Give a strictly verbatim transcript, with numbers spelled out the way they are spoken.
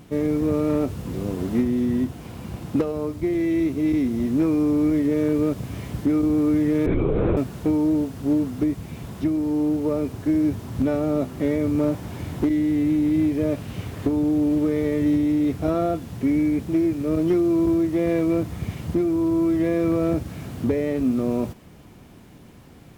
Dogi, dogi, nuyeva, nuyeva, ububi, juvaku, nahema, ira, uveri, hatu, no nuyeva, nuyeva, beno.